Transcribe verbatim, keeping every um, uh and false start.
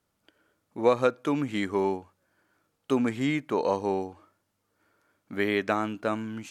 वह तुम ही हो, तुम ही तो अहो। वेदांतम